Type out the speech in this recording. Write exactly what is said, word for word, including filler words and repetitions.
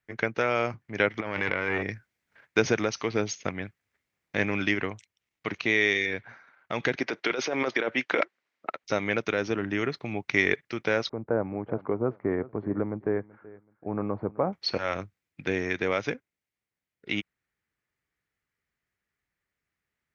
Me encanta mirar la manera de, de hacer las cosas también en un libro, porque aunque arquitectura sea más gráfica, también a través de los libros como que tú te das cuenta de muchas cosas que posiblemente uno no sepa, o sea, de, de base.